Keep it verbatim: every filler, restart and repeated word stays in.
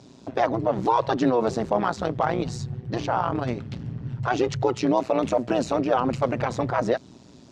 Pergunta, volta de novo essa informação aí, país. Deixa a arma aí. A gente continua falando sobre apreensão de arma de fabricação caseira.